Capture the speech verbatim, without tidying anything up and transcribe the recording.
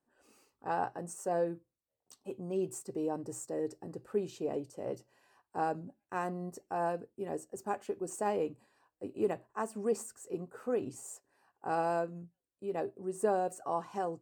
Uh, and so it needs to be understood and appreciated. Um, and, uh, you know, as, as Patrick was saying, you know, as risks increase, um, you know, reserves are held